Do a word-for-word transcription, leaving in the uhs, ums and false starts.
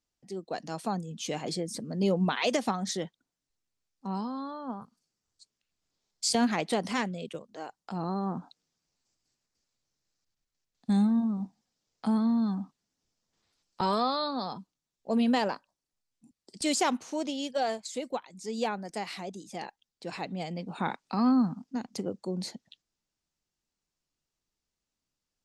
这个管道放进去，还是什么那种埋的方式？哦，深海钻探那种的。哦，嗯，哦，哦，我明白了，就像铺的一个水管子一样的，在海底下，就海面那个块儿。哦，那这个工程。